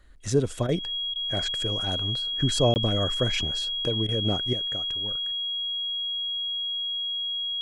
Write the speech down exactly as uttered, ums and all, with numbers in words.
"Is it a fight?" asked Phil Adams, who saw by our freshness that we had not yet got to work.